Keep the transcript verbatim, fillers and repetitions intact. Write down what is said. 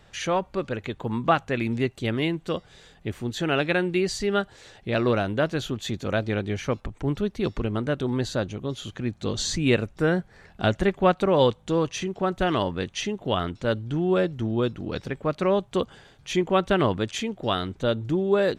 Shop perché combatte l'invecchiamento e funziona alla grandissima. E allora andate sul sito radio radio shop punto it oppure mandate un messaggio con su scritto S I R T al tre quattro otto cinquantanove cinquanta duecentoventidue tre quattro otto cinquantanove cinquanta duecentoventidue.